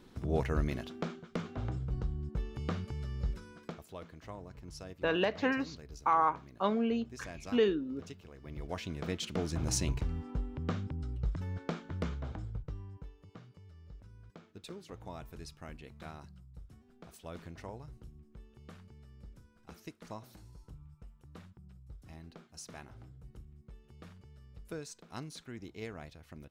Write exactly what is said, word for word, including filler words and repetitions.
water a minute. A flow controller can save you the letters are only this adds clues, up, particularly when you're washing your vegetables in the sink. The tools required for this project are a flow controller, a thick cloth, and a spanner. First, unscrew the aerator from the